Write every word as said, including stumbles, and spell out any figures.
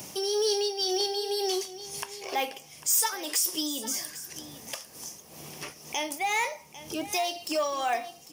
like Sonic speed. And then you take your